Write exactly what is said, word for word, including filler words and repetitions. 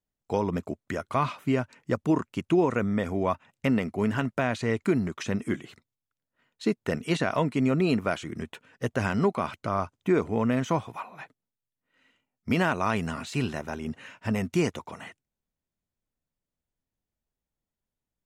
Kolme kuppia kahvia ja purkki tuoremehua ennen kuin hän pääsee kynnyksen yli. Sitten isä onkin jo niin väsynyt, että hän nukahtaa työhuoneen sohvalle. Minä lainaan sillä välin hänen tietokoneet.